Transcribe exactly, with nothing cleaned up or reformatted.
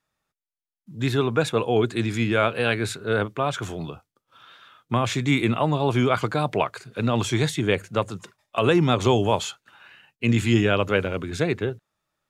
die zullen best wel ooit in die vier jaar ergens uh, hebben plaatsgevonden. Maar als je die in anderhalf uur achter elkaar plakt en dan de suggestie wekt dat het alleen maar zo was in die vier jaar dat wij daar hebben gezeten,